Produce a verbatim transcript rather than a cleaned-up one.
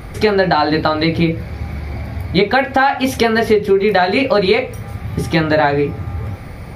इसके अंदर डाल देता हूँ। देखिए ये कट था, इसके अंदर से चूड़ी डाली और ये इसके अंदर आ गई।